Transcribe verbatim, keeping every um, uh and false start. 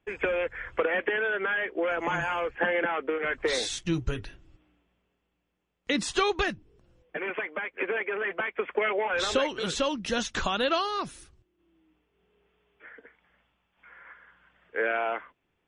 each other, but at the end of the night, we're at my house hanging out doing our thing. Stupid. It's stupid. And it's like back, it's like, it's like back to square one. And so, like, so just cut it off. Yeah.